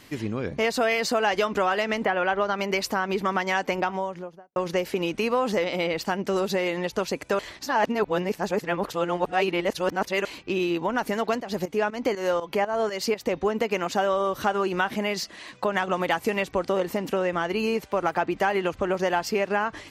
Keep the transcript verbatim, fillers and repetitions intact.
diecinueve. Eso es, hola John, probablemente a lo largo también de esta misma mañana tengamos los datos definitivos, de, eh, están todos en estos sectores y bueno, haciendo cuentas efectivamente de lo que ha dado de sí este puente, que nos ha dejado imágenes con aglomeraciones por todo el centro de Madrid, por la capital y los pueblos de la sierra,